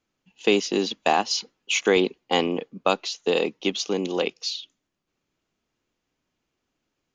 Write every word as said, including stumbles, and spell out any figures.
faces Bass Strait and butts the Gippsland Lakes.